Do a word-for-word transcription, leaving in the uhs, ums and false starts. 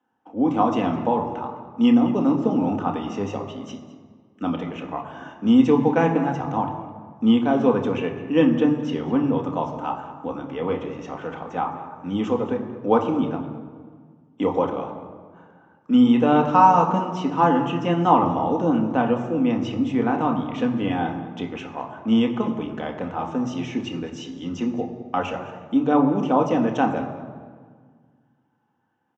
无条件包容他，你能不能纵容他的一些小脾气？那么这个时候你就不该跟他讲道理，你该做的就是认真且温柔地告诉他，我们别为这些小事吵架，你说的对，我听你的。又或者你的他跟其他人之间闹了矛盾，带着负面情绪来到你身边，这个时候你更不应该跟他分析事情的起因经过，而是应该无条件地站在